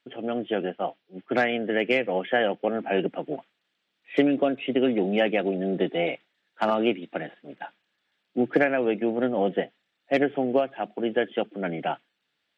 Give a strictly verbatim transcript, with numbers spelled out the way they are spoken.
점령 지역에서 우크라이나인들에게 러시아 여권을 발급하고 시민권 취득을 용이하게 하고 있는 데 대해 강하게 비판했습니다. 우크라이나 외교부는 어제 헤르손과 자포리자 지역뿐 아니라